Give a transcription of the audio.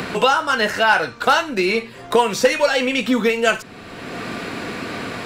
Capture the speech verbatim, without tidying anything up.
Va a manejar Candy con Sableye, Mimikyu, Gengar